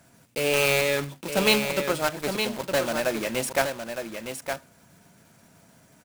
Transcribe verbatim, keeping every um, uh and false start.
Eh, pues también otro personaje que se comporta de manera villanesca, de manera villanesca.